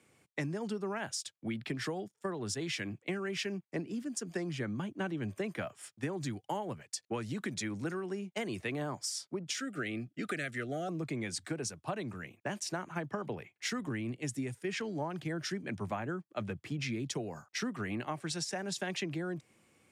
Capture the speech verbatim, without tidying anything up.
And they'll do the rest. Weed control, fertilization, aeration, and even some things you might not even think of. They'll do all of it, while you can do literally anything else. With TruGreen, you could have your lawn looking as good as a putting green. That's not hyperbole. TruGreen is the official lawn care treatment provider of the P G A Tour. TruGreen offers a satisfaction guarantee.